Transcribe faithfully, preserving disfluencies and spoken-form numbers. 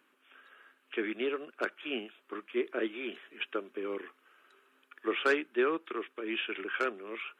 que vinieron aquí porque allí están peor. Los hay de otros países lejanos